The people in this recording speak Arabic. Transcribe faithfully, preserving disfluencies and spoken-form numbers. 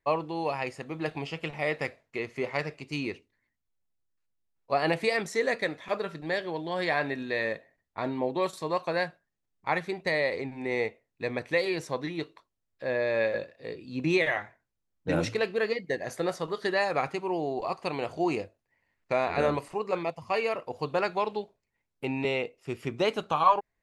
برضه هيسبب لك مشاكل حياتك في حياتك كتير. وانا في امثله كانت حاضره في دماغي والله عن ال... عن موضوع الصداقه ده. عارف انت ان لما تلاقي صديق آه، يبيع، دي يعني. مشكله كبيره جدا. اصل انا صديقي ده بعتبره اكتر من اخويا. فانا تمام. المفروض لما اتخير، وخد بالك برضو ان في في بدايه التعارف